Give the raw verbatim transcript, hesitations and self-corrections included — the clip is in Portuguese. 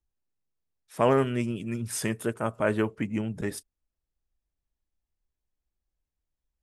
Falando em, em centro, é capaz de eu pedir um desse